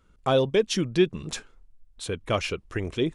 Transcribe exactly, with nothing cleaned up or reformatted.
"I'll bet you didn't," said Cushat Prinkly.